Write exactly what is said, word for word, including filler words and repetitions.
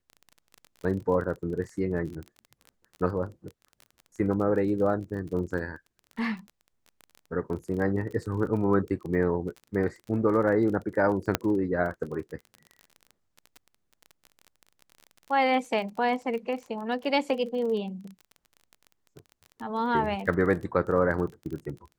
No importa, tendré cien años. No, si no me habré ido antes, entonces, pero con cien años, eso es un momentico, me, me, un dolor ahí, una picada, un zancudo y ya te moriste. Puede ser, puede ser que sí. Uno quiere seguir viviendo. Vamos a Sí, ver. cambio veinticuatro horas es muy poquito tiempo.